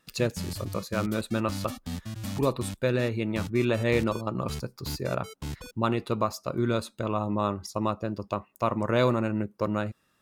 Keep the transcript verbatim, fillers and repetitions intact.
Jetsis on tosiaan myös menossa pudotuspeleihin, ja Ville Heinola on nostettu siellä Manitobasta ylös pelaamaan. Samaten tota, Tarmo Reunanen nyt on näihin